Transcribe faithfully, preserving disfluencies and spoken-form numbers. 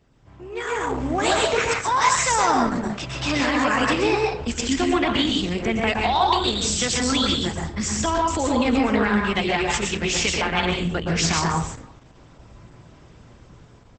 No way! That's awesome! C can I ride in it? If you don't want to be here, then by all means, just leave. And stop fooling everyone around you that you actually give a shit about anything but yourself.